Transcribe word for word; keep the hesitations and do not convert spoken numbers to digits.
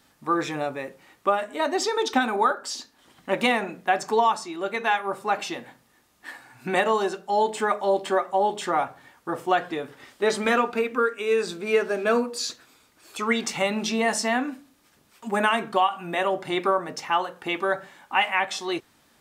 version of it. But yeah, this image kind of works. Again, that's glossy. Look at that reflection. Metal is ultra, ultra, ultra reflective. This metal paper is via the Notes three ten G S M. When I got metal paper, metallic paper, I actually